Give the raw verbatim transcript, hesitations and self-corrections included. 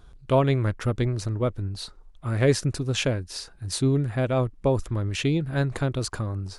Donning my trappings and weapons, I hasten to the sheds and soon head out both my machine and Kanta's cons.